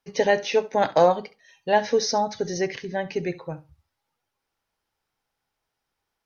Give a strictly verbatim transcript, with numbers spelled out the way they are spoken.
littérature point org, l'infocentre des écrivains québécois.